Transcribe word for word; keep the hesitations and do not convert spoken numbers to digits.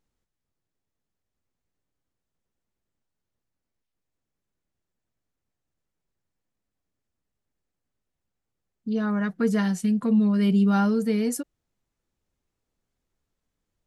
Y ahora pues ya hacen como derivados de eso.